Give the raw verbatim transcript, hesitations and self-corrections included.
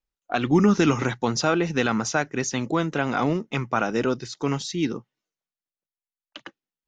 Algunos de los responsables de la masacre se encuentran aún en paradero desconocido.